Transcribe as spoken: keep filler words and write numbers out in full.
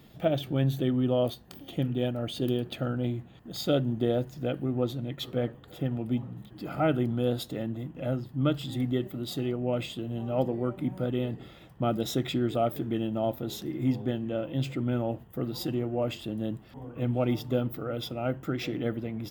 Past Wednesday, we lost Tim Dent, our city attorney, a sudden death that we wasn't expect. Tim will be highly missed, and as much as he did for the city of Washington and all the work he put in, by the six years I've been in office, he's been uh, instrumental for the city of Washington and, and what he's done for us, and I appreciate everything he's